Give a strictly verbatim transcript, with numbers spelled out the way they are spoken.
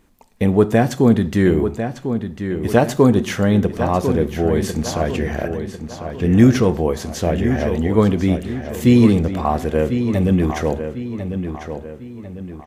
And what that's going to do, what that's going to do, is that's going to train the positive voice inside your head, the neutral voice inside your head, and you're going to be feeding the positive and the neutral and the neutral and the neutral.